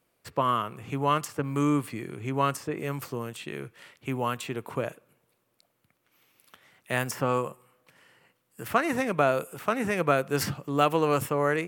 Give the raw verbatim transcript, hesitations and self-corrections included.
respond. He wants to move you. He wants to influence you. He wants you to quit. And so the funny thing about the funny thing about this level of authority